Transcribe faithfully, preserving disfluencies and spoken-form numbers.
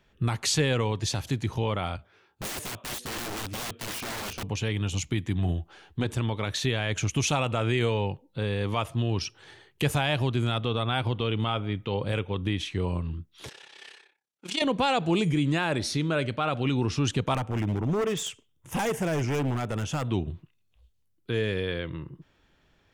να ξέρω ότι σε αυτή τη χώρα θα πέσει όπως έγινε στο σπίτι μου με τη θερμοκρασία έξω στους σαράντα δύο ε, βαθμούς και θα έχω τη δυνατότητα να έχω το ρημάδι, το air condition. Βγαίνω πάρα πολύ γκρινιάρης σήμερα και πάρα πολύ γρουσούς και πάρα πολύ μουρμούρης. Θα ήθελα η ζωή μου να ήταν σαν του ε,